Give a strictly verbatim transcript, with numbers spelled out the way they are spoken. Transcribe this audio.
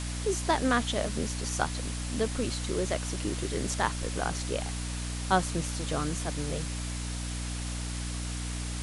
"Is that matter of Mister Sutton, the priest who was executed in Stafford last year?" asked Mister John suddenly.